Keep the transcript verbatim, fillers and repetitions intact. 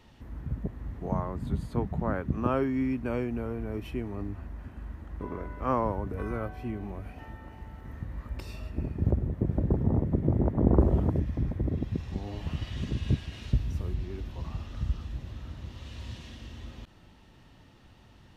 Wow, it's just so quiet. No, no, no, no human. Look like, oh, there's a few more. Okay. Oh, so beautiful.